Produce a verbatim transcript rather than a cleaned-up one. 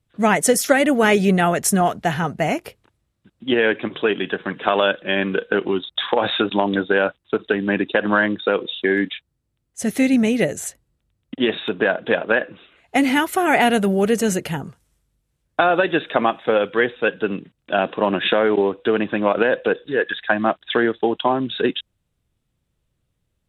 Right, so straight away you know it's not the humpback? Yeah, a completely different colour, and it was twice as long as our fifteen metre catamaran, so it was huge. So thirty metres? Yes, about, about that. And how far out of the water does it come? Uh, they just come up for a breath. That didn't uh, put on a show or do anything like that, but yeah, it just came up three or four times each.